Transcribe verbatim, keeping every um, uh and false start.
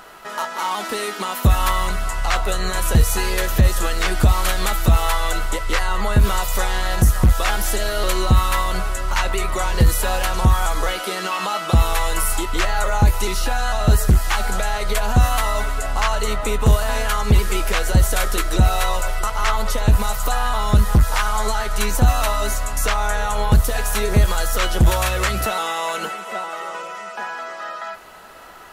I don't pick my phone up unless I see your face when you calling my phone. Yeah, yeah, I'm with my friends, but I'm still alone. I be grinding so damn hard, I'm breaking all my bones. Yeah, I rock these shows, I can bag your hoe. All these people hate on me because I start to glow. I, I don't check my phone, I don't like these hoes. Sorry, I won't text you, hit my Soulja Boy ringtone.